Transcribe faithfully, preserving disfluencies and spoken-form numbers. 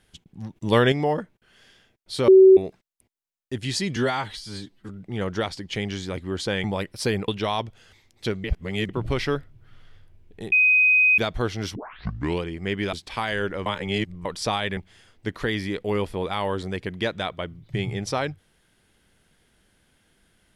learning more. So if you see drastic, you know, drastic changes, like we were saying, like say an old job to be a paper pusher, that person just ability. Maybe that's tired of being outside and the crazy oil-filled hours, and they could get that by being inside.